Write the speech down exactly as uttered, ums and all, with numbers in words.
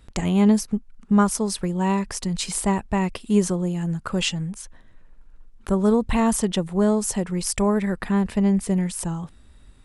Diana's muscles relaxed and she sat back easily on the cushions. The little passage of Will's had restored her confidence in herself.